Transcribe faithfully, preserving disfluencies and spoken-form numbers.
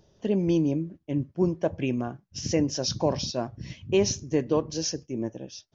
El diàmetre mínim en punta prima sense escorça és de dotze centímetres.